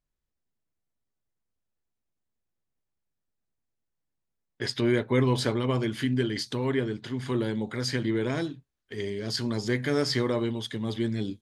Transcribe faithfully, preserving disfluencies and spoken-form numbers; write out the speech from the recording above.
Estoy de acuerdo, se hablaba del fin de la historia, del triunfo de la democracia liberal eh, hace unas décadas y ahora vemos que más bien el,